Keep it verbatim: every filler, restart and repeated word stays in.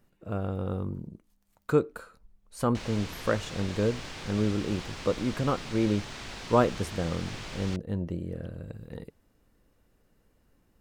um, cook something fresh and good, and we will eat it. But you cannot really write this down in in the uh,